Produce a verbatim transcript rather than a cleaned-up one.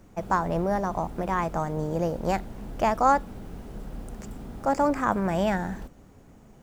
เปล่าในเมื่อเราออกไม่ได้ตอนนี้อะไรอย่างเงี้ยแกก็ก็ต้องทำไหมอ่ะ